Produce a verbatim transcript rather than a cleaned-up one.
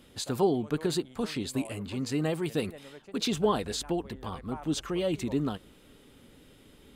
Best of all because it pushes the engines in everything, which is why the sport department was created in nineteen